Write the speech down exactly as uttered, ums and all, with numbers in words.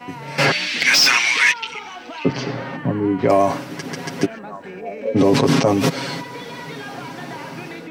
Amíg a gondolkodtam.